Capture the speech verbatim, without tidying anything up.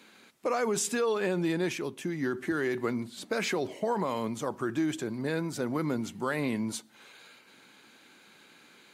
But I was still in the initial two-year period when special hormones are produced in men's and women's brains